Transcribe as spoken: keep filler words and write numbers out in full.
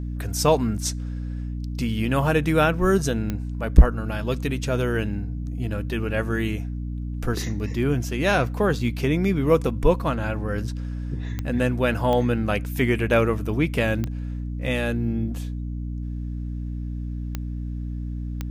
consultants, do you know how to do AdWords? And my partner and I looked at each other and, you know, did what every person would do and say, yeah, of course. Are you kidding me? We wrote the book on AdWords, and then went home and like figured it out over the weekend. And